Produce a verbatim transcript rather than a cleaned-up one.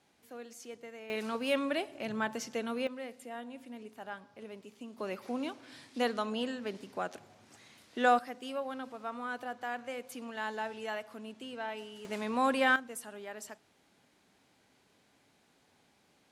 El siete de noviembre, el martes siete de noviembre de este año, y finalizarán el veinticinco de junio del dos mil veinticuatro. Los objetivos, bueno, pues vamos a tratar de estimular las habilidades cognitivas y de memoria, desarrollar esa